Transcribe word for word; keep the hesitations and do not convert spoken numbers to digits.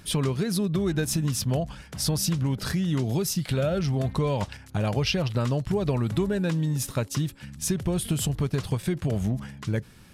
sur le réseau d'eau et d'assainissement, sensible au tri et au recyclage ou encore à la recherche d'un emploi dans le domaine administratif. Ces postes sont peut-être faits pour vous. La